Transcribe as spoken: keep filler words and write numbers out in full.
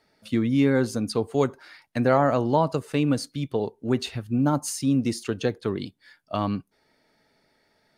few years and so forth. And there are a lot of famous people which have not seen this trajectory. Um,